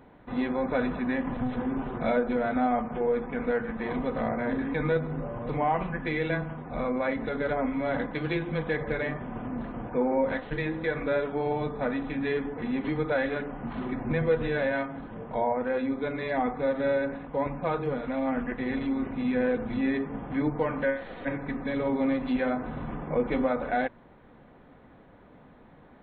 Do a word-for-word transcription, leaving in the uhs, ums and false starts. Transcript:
ये बहुत सारी चीज़ें जो है ना आपको इसके अंदर डिटेल बता रहे हैं। इसके अंदर तमाम डिटेल है। लाइक अगर हम एक्टिविटीज़ में चेक करें तो एक्टिविटीज़ के अंदर वो सारी चीज़ें ये भी बताएगा कितने बजे आया और यूज़र ने आकर कौन सा जो है ना डिटेल यूज़ किया है, ये व्यू कंटेंट कितने लोगों ने किया, और उसके बाद